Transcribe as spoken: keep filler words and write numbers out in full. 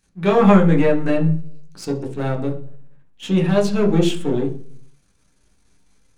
"Go home again, then," said the flounder. "She has her wish fully."